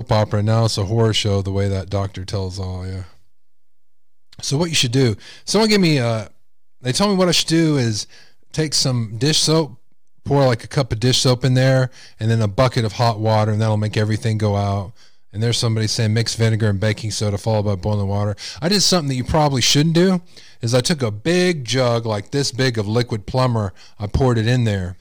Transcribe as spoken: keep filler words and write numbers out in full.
opera. Now it's a horror show, the way that doctor tells all, yeah. So what you should do, someone gave me, uh, they told me what I should do is take some dish soap, pour like a cup of dish soap in there, and then a bucket of hot water, and that'll make everything go out. And there's somebody saying mix vinegar and baking soda followed by boiling water. I did something that you probably shouldn't do, is I took a big jug like this big of liquid plumber, I poured it in there.